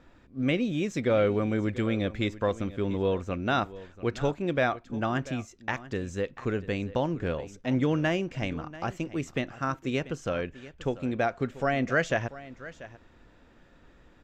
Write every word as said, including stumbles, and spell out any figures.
Many years ago, when we were doing a Pierce Brosnan film, The World Is Not Enough, we're talking about nineties actors that could have been Bond girls, and your name came up. I think we spent half the episode talking about could Fran Drescher have...